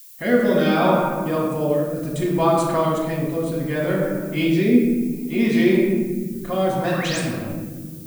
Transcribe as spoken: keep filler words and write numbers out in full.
Careful now, yelled Fuller, as the two boxcars came closer together. Easy, easy. The cars met gently.